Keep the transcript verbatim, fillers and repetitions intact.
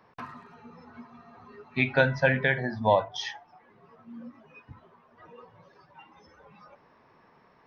He consulted his watch.